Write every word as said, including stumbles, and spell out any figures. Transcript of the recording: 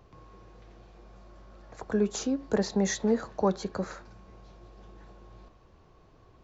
включи про смешных котиков